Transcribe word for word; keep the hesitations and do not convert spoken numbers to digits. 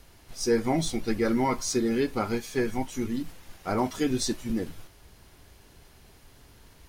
Ces vents sont également accélérés par effet Venturi à l'entrée de ces tunnels.